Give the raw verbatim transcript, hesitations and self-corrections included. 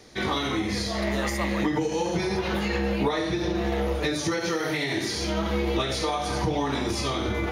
economies. We will open, ripen, and stretch our hands like stalks of corn in the sun.